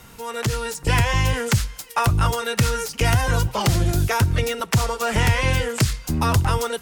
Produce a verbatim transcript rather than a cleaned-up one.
Wanna do is dance. All I wanna do is get up on it. Got me in the palm of her hands. All I wanna